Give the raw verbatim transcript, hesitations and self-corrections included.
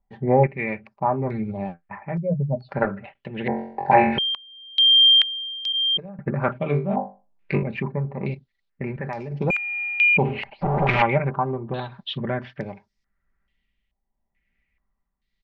جاي تتعلم حاجة بس تربي، أنت مش جاي تتعلم كده في الآخر خالص بقى، تبقى تشوف أنت إيه اللي أنت اتعلمته ده شغل فترة معينة تتعلم بيها شغلانة تشتغلها.